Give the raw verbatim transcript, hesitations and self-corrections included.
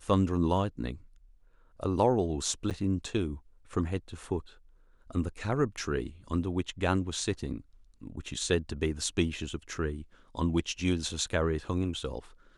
thunder and lightning. A laurel was split in two from head to foot, and the carob tree under which Gan was sitting, which is said to be the species of tree on which Judas Iscariot hung himself,